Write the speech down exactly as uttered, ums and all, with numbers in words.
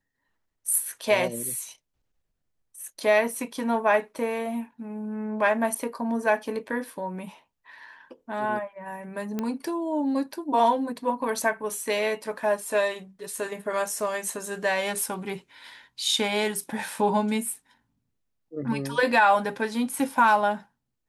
Caramba. Esquece. Esquece que não vai ter não vai mais ter como usar aquele perfume. Ai, ai, mas muito muito bom, muito bom conversar com você, trocar essa essas informações, essas ideias sobre cheiros, perfumes. Muito Uhum. legal, depois a gente se fala.